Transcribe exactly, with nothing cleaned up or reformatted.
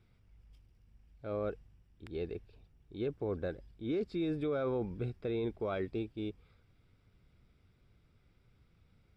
और ये देखिए ये पाउडर है, ये चीज़ जो है वो बेहतरीन क्वालिटी की